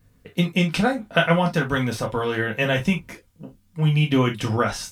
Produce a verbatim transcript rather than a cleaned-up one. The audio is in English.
And, and can I, I wanted to bring this up earlier, and I think we need to address